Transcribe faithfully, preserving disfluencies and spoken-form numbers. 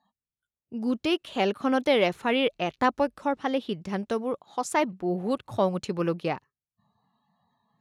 গোটেই খেলখনতে ৰেফাৰীৰ এটা পক্ষৰ ফালে সিদ্ধান্তবোৰ সঁচাই বহুত খং উঠিবলগীয়া।